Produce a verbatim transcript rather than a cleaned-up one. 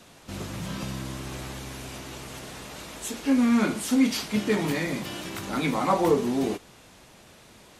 숙주는 숨이 죽기 때문에 양이 많아 보여도